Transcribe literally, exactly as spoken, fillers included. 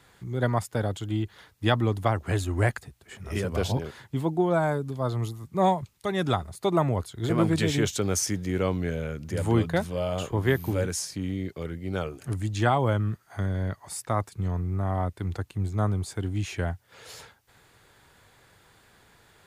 remastera, czyli Diablo dwa Resurrected to się nazywało. Ja też nie. I w ogóle uważam, że to, no, to nie dla nas, to dla młodszych. Żeby ja mam wiedzieli... gdzieś jeszcze na C D-romie Diablo dwójkę? dwa Człowieku, w wersji oryginalnej. Widziałem e, ostatnio na tym takim znanym serwisie